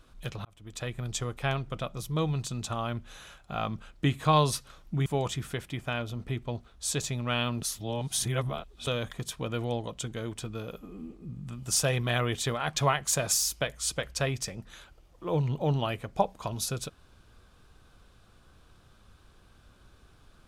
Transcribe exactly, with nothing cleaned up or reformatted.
it'll have to be taken into account. But at this moment in time, um, because we forty, fifty thousand people sitting around circuits where they've all got to go to the the, the same area to to access spec, spectating, un, unlike a pop concert.